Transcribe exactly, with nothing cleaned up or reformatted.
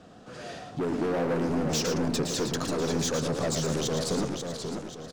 You're, you're already in the struggle to, to, to come out with any sort of a positive result.